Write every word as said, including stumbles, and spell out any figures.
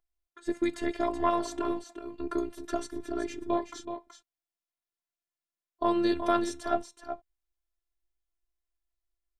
Because if we take out milestone and go into task information box, on the advanced tab,